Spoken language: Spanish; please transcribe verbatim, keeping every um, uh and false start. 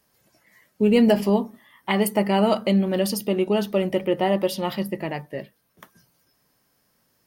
William Dafoe ha destacado en numerosas películas por interpretar a personajes de carácter.